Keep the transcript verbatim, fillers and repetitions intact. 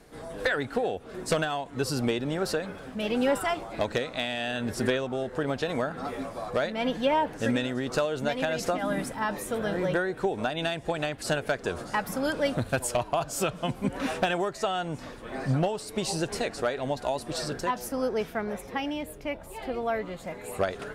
Very cool. So now this is made in the U S A? Made in U S A. Okay, and it's available pretty much anywhere, right? Many, yeah. In many retailers and many that kind of stuff? Many retailers, absolutely. Very cool. ninety-nine point nine percent effective. Absolutely. That's awesome. And it works on most species of ticks, right? Almost all species of ticks? Absolutely, from the tiniest ticks to the larger ticks. Right.